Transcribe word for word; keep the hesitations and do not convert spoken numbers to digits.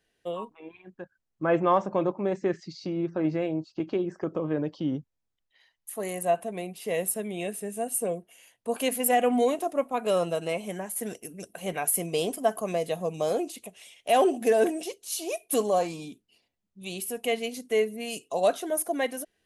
noventa. Mas, nossa, quando eu comecei a assistir, falei, gente, o que que é isso que eu tô vendo aqui? Foi exatamente essa minha sensação. Porque fizeram muita propaganda, né? Renascimento, Renascimento da comédia romântica é um grande título aí, visto que a gente teve ótimas comédias.